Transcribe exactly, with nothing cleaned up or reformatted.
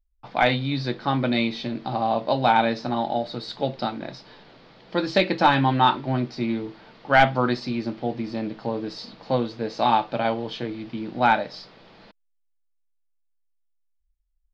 I use a combination of a lattice, and I'll also sculpt on this. For the sake of time, I'm not going to grab vertices and pull these in to close this, close this off, but I will show you the lattice.